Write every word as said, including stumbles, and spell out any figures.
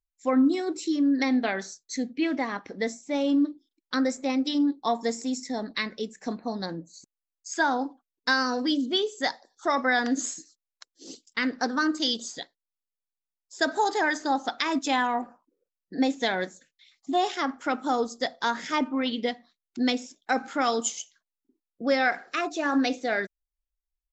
for new team members to build up the same understanding of the system and its components. So uh, with these problems and advantages, supporters of agile methods, they have proposed a hybrid approach where agile methods